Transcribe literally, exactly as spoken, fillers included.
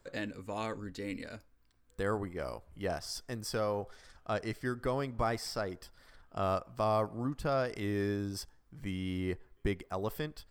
and Vah Rudania. There we go. Yes. And so uh, if you're going by sight, uh, Vah Ruta is the big elephant.